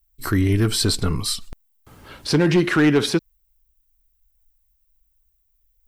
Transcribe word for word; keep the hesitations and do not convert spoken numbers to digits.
Creative Systems. Synergy Creative Systems